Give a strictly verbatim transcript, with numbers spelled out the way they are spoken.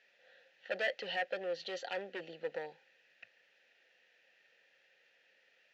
For that to happen was just unbelievable.